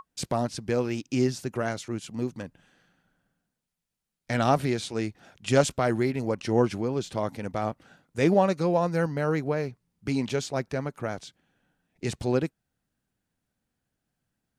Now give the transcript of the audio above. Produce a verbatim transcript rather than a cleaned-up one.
Responsibility is the grassroots movement. And obviously, just by reading what George Will is talking about, they want to go on their merry way, being just like Democrats. Is political